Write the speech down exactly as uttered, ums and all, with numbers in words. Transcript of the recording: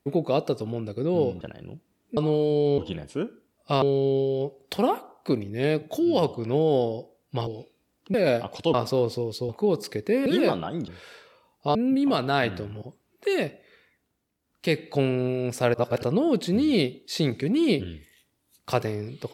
予告あったと思うんだけど、うん、じゃないのあのー、大きなやつあのー、トラックにね、紅白の、うん、まあ、で、あ、あ、そうそうそう、服をつけて、今ないんじゃん。あ、今ないと思う。うん、で、結婚された方のうちに、新居に家電とか